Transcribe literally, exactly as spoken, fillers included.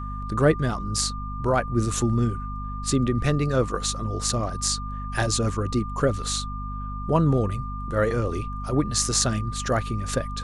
The great mountains, bright with the full moon, seemed impending over us on all sides, as over a deep crevice. One morning, very early, I witnessed the same striking effect.